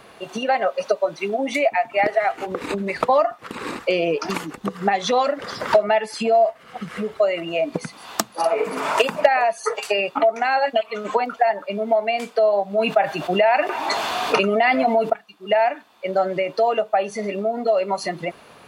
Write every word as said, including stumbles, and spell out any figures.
En definitiva, no, esto contribuye a que haya un, un mejor eh, y mayor comercio y flujo de bienes. Estas eh, jornadas nos encuentran en un momento muy particular, en un año muy particular, en donde todos los países del mundo hemos enfrentado